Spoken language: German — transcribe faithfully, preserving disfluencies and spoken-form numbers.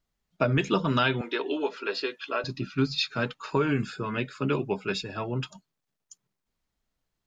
Bei mittlerer Neigung der Oberfläche gleitet die Flüssigkeit keulenförmig von der Oberfläche herunter.